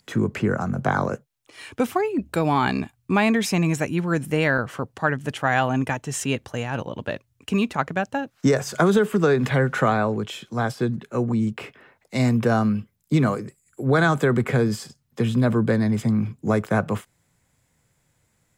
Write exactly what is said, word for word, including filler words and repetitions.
to appear on the ballot. Before you go on, my understanding is that you were there for part of the trial and got to see it play out a little bit. Can you talk about that? Yes, I was there for the entire trial, which lasted a week. And, um, you know, went out there because there's never been anything like that before.